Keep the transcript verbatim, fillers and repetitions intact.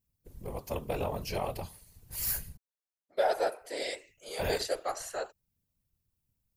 Abbiamo fatto una bella mangiata. Beata a te, io Eh, invece ho passato